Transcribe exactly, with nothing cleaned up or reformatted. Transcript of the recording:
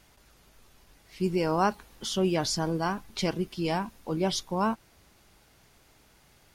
Fideoak, soia salda, txerrikia, oilaskoa...